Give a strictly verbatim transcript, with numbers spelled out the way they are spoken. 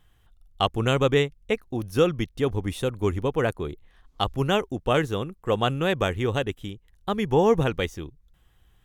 আপোনাৰ বাবে এক উজ্জ্বল বিত্তীয় ভৱিষ্যত গঢ়িব পৰাকৈ আপোনাৰ উপাৰ্জন ক্ৰমান্বয়ে বাঢ়ি অহা দেখি আমি বৰ ভাল পাইছোঁ!